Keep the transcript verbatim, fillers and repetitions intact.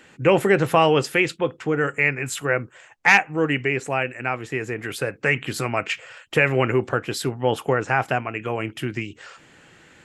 Don't forget to follow us Facebook, Twitter, and Instagram at Rudy Baseline. And obviously, as Andrew said, thank you so much to everyone who purchased Super Bowl squares. Half that money going to the